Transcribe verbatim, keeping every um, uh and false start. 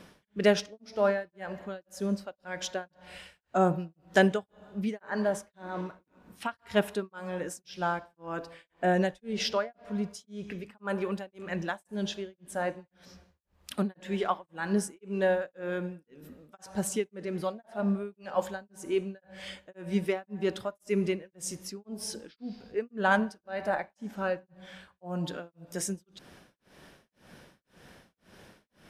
mit der Stromsteuer, die ja im Koalitionsvertrag stand, ähm, dann doch wieder anders kam. Fachkräftemangel ist ein Schlagwort. Äh, natürlich Steuerpolitik, wie kann man die Unternehmen entlasten in schwierigen Zeiten? Und natürlich auch auf Landesebene, ähm, was passiert mit dem Sondervermögen auf Landesebene? Äh, wie werden wir trotzdem den Investitionsschub im Land weiter aktiv halten? Und äh, das sind so